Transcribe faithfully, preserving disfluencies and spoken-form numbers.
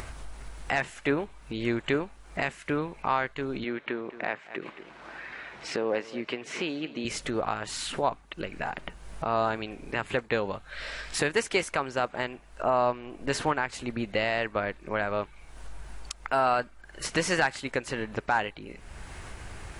F two, U two, F two, R two, U two, F two. So as you can see, these two are swapped like that. Uh, I mean, they are flipped over. So if this case comes up, and um, this won't actually be there, but whatever. Uh, so this is actually considered the parity.